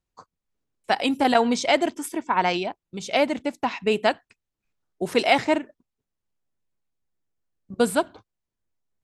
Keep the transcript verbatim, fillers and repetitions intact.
فانت لو مش قادر تصرف عليا، مش قادر تفتح بيتك، وفي الاخر بالظبط.